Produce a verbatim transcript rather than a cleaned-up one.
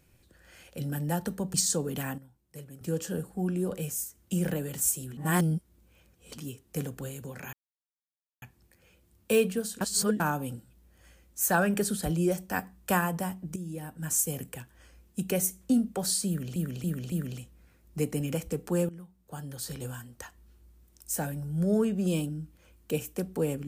El mandato popular soberano del veintiocho de julio es irreversible. Nadie te lo puede borrar. Ellos solo saben, saben que su salida está cada día más cerca y que es imposible detener a este pueblo cuando se levanta. Saben muy bien que este pueblo